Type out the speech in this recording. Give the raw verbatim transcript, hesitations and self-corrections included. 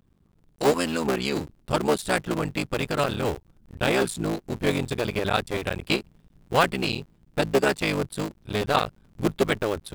ఓవెన్లు మరియు థర్మోస్టాట్లు వంటి పరికరాల్లో డయల్స్ను ఉపయోగించగలిగేలా చేయడానికి వాటిని పెద్దగా చేయవచ్చు లేదా గుర్తుపెట్టవచ్చు.